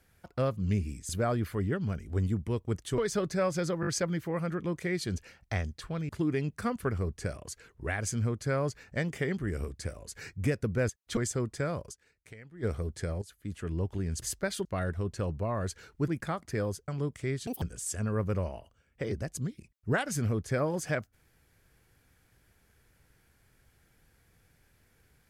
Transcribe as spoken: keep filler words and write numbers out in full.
of me's value for your money when you book with Choice Hotels. Has over seventy-four hundred locations and twenty including Comfort Hotels, Radisson Hotels, and Cambria Hotels. Get the best Choice Hotels. Cambria Hotels feature locally and special-fired hotel bars with cocktails and locations in the center of it all. Hey, that's me. Radisson Hotels have